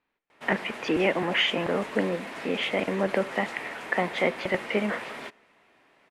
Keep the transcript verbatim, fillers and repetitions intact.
amfitiye umushinga wo kunyigisha imodoka akanshakira permis